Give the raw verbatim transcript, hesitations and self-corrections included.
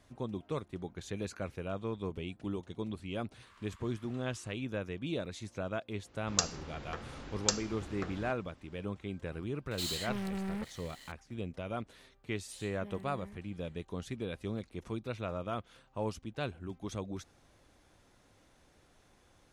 O conductor tivo que ser escarcerado do vehículo que conducía despois dunha saída de vía registrada esta madrugada. Os bombeiros de Vilalba tiveron que intervir para liberar esta persoa accidentada que se atopaba ferida de consideración e que foi trasladada ao Hospital Lucas Augusto